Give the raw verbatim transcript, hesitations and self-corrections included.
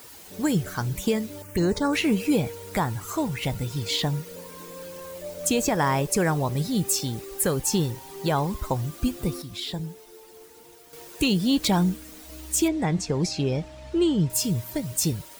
魏航天得朝日月，感后人的一生。接下来就让我们一起走进姚童斌的一生。第一章：艰难求学，逆境奋进，